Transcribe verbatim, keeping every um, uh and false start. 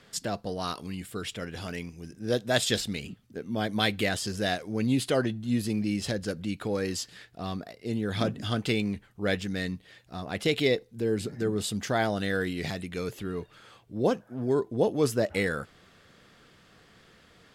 up a lot when you first started hunting with that. That's just me. My, my guess is that when you started using these heads up decoys, um, in your hunt, hunting regimen, um, I take it there's, there was some trial and error you had to go through. What were, what was the error?